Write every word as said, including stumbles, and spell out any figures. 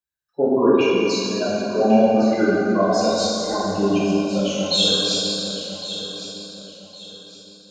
Corporations may have a formal procurement process before engaging in such health services. Such health services. Such health services.